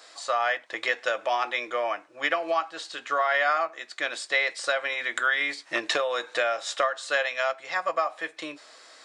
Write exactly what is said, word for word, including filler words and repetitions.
side to get the bonding going. We don't want this to dry out. It's going to stay at seventy degrees until it uh, starts setting up. You have about fifteen